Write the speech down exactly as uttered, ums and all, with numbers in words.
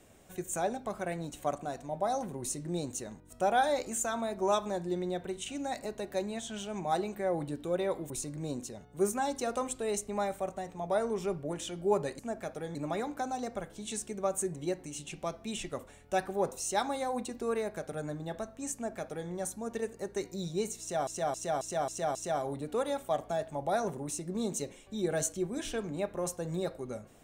официально похоронить Fortnite Mobile в ру-сегменте. Вторая и самая главная для меня причина — это, конечно же, маленькая аудитория в ру-сегменте. Вы знаете о том, что я снимаю Fortnite Mobile уже больше года, на котором и на моем канале практически двадцать две тысячи подписчиков. Так вот, вся моя аудитория, которая на меня подписана, которая меня смотрит, это и есть вся, вся, вся, вся, вся, вся аудитория Fortnite Mobile в ру-сегменте. И расти выше мне просто некуда.